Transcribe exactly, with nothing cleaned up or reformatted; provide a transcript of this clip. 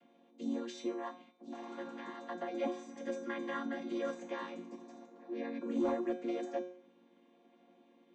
Io Shira, aber jetzt ist mein Name Io Sky. We are replaced.